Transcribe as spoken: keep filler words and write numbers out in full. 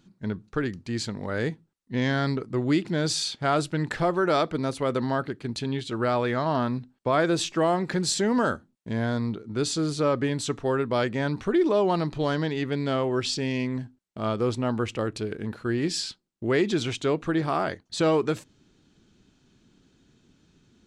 in a pretty decent way. And the weakness has been covered up, and that's why the market continues to rally on, by the strong consumer. And this is uh, being supported by, again, pretty low unemployment, even though we're seeing uh, those numbers start to increase. Wages are still pretty high. So the